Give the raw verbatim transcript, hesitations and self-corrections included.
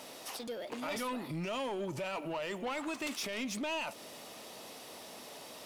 to do it in this I don't way. know that way. Why would they change math?